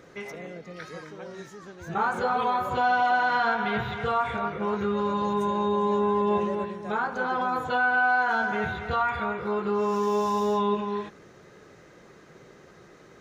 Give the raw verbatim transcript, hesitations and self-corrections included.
مدرسة مفتاح العلوم مدرسة مفتاح العلوم